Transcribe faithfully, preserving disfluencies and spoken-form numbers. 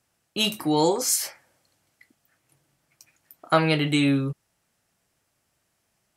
equals, I'm going to do